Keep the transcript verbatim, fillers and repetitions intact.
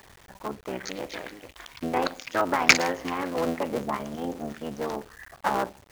आपको दे दिए जाएंगे। नेक्स्ट जो बैंगल्स हैं वो उनका डिज़ाइनिंग, उनकी जो